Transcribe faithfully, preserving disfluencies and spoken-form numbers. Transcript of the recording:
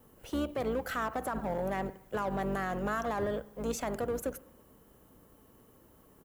พี่เป็นลูกค้าประจำของโรงแรมเรามานานมากแล้วดิฉันก็รู้สึก